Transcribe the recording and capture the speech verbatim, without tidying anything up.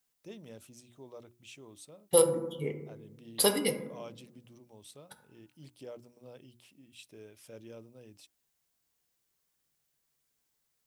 Değil mi? Yani fiziki olarak bir şey olsa, Tabii ki. hani bir Tabii. acil bir durum olsa, e, ilk yardımına, ilk işte feryadına yetiş.